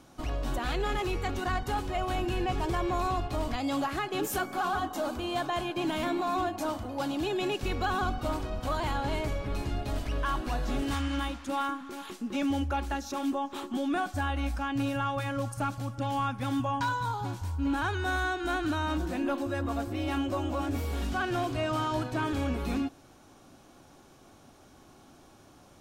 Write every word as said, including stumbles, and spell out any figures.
Tano na nitatura tope wengine kangamoko. Na nyonga hadi msokoto, bia baridi na ya moto. Uwani mimi ni kiboko, oya we. Kwa jina naitwa Ndimu mkata shombo. Mume utalika nilawe luksa kutoa vyombo. Mama, mama, mpendo kubeba kafia mgongoni. Kanoge wa utamu ni